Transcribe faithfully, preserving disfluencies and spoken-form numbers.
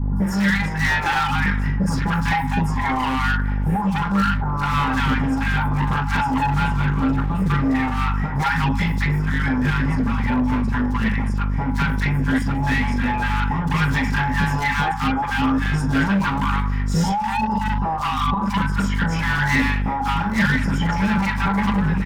series, and uh, I'm super thankful to our former, uh, now executive former festival president, Mister Westbrook, to uh, help me think through, and uh, he's really good at long-term planning, so kind of think through some things, and uh, one of the things that as he and I talked about is there's a number of small uh, parts of Scripture and uh, areas of Scripture that we have not covered in